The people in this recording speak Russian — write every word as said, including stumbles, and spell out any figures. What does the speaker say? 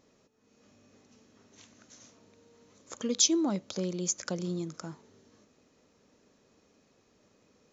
включи мой плейлист калининка